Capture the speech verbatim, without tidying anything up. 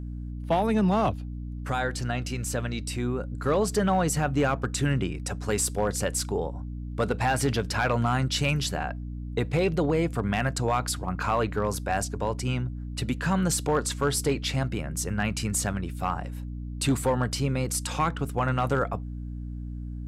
falling in love. Prior to nineteen seventy-two, girls didn't always have the opportunity to play sports at school, but the passage of Title nine changed that. It paved the way for Manitowoc's Roncalli girls basketball team to become the sport's first state champions in nineteen seventy-five. Two former teammates talked with one another about